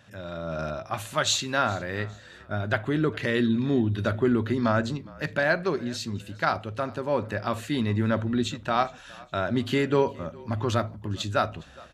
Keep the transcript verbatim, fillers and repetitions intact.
uh, affascinare uh, da quello che è il mood, da quello che immagini, e perdo il significato. Tante volte a fine di una pubblicità uh, mi chiedo uh, ma cosa ha pubblicizzato?